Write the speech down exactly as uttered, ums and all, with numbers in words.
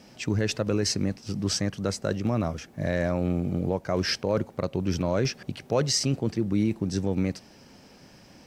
o restabelecimento do centro da cidade de Manaus. É um local histórico para todos nós e que pode sim contribuir com o desenvolvimento